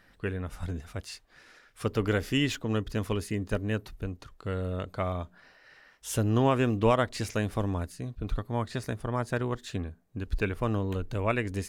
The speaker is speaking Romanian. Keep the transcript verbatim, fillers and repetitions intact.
cu ele în afară de a face fotografii și cum noi putem folosi internetul pentru că ca să nu avem doar acces la informații, pentru că acum acces la informații are oricine. De pe telefonul tău, Alex,